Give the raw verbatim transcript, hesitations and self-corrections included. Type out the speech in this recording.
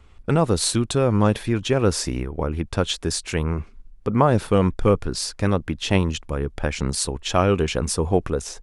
Another suitor might feel jealousy while he touched this string, but my firm purpose cannot be changed by a passion so childish and so hopeless.